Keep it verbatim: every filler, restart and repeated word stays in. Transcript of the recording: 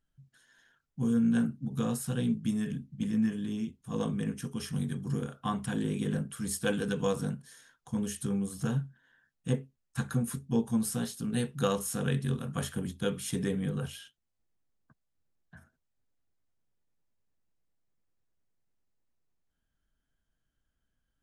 O yönden bu Galatasaray'ın bilinir- bilinirliği falan benim çok hoşuma gidiyor. Buraya Antalya'ya gelen turistlerle de bazen konuştuğumuzda hep takım futbol konusu açtığımda hep Galatasaray diyorlar. Başka bir, bir şey demiyorlar.